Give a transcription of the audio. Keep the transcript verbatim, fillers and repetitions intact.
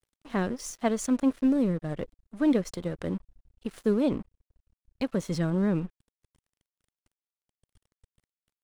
The house had a something familiar about it. A window stood open. He flew in. It was his own room.